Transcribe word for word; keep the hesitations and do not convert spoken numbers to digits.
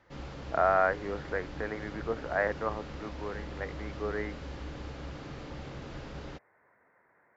Uh, he was like telling me because I know how to do goreng, like mee goreng.